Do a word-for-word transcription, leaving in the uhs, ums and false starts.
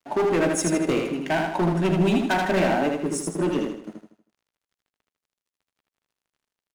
cooperazione tecnica contribuì a creare questo progetto.